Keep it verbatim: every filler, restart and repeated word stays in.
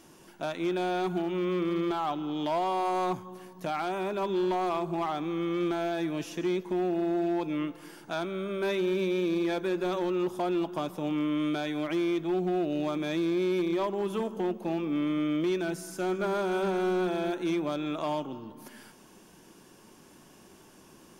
أإله مع الله تعالى الله عما يشركون أمن يبدأ الخلق ثم يعيده ومن يرزقكم من السماء والأرض